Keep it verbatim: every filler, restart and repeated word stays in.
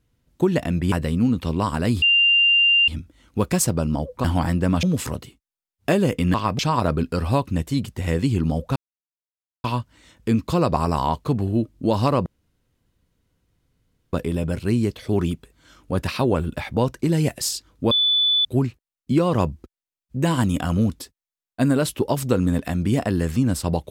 كل أنبياء دينونة الله عليهم وكسب الموقعة عندما مفردي. ألا إن الشعب شعر بالإرهاق نتيجة هذه الموقعة، انقلب على عاقبه وهرب إلى برية حوريب، وتحول الإحباط إلى يأس وقال: يا رب دعني أموت، أنا لست أفضل من الأنبياء الذين سبقوا